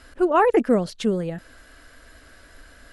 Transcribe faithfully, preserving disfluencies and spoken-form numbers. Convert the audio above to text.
Who are the girls, Julia?